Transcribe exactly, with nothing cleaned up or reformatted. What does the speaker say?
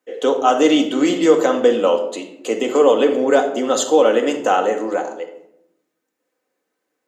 Aderì Duilio Cambellotti, che decorò le mura di una scuola elementare rurale.